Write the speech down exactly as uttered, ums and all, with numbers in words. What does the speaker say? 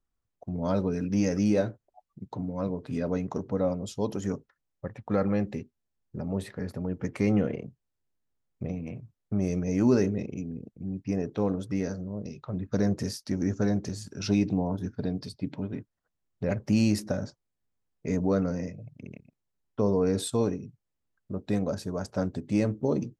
como algo del día a día, y como algo que ya va incorporado a nosotros. Yo particularmente la música desde muy pequeño y me, me, me ayuda y me, y me, y me tiene todos los días, ¿no? Y con diferentes, diferentes ritmos, diferentes tipos de, de artistas, eh, bueno, eh, eh, todo eso eh, lo tengo hace bastante tiempo y,